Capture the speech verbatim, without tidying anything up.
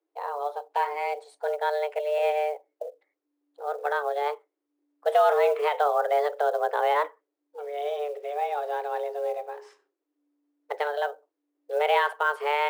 क्या हो सकता है जिसको निकालने के लिए और बड़ा हो जाए? कुछ और हिंट है तो और दे सकते हो तो बताओ यार। अब यही हिंट दे भाई, औजार वाले तो मेरे पास। अच्छा मतलब मेरे आसपास है